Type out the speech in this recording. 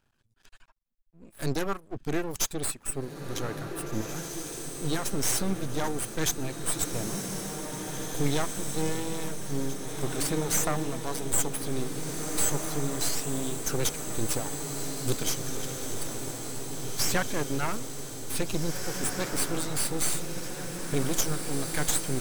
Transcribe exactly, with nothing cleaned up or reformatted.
Endeavor оперира в четиридесет и кусур държави, както споменах. И аз не съм видял успешна екосистема, която да е прогресирала само на база на собствени, собствения си човешки потенциал, вътрешен човешки потенциал. Всяка една, всеки един такъв успех е свързан с привличането на качествени